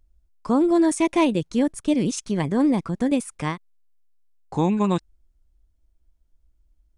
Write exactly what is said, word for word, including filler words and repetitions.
今後の社会で気をつける意識はどんなことですか？今後の